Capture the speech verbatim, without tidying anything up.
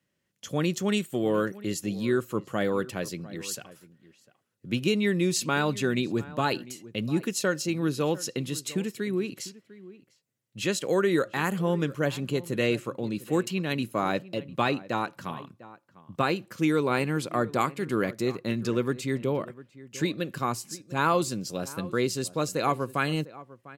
twenty twenty-four is the year for prioritizing yourself. Begin your new smile journey with Byte, and you could start seeing results in just two to three weeks. Just order your at-home impression kit today for only fourteen ninety-five at byte dot com. Byte clear aligners are doctor-directed and delivered to your door. Treatment costs thousands less than braces, plus they offer finance.